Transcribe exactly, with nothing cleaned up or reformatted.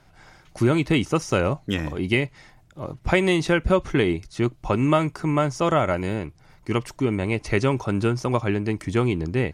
구형이 돼 있었어요. 예. 어, 이게 어, 파이낸셜 페어플레이, 즉 번만큼만 써라라는 유럽 축구연맹의 재정 건전성과 관련된 규정이 있는데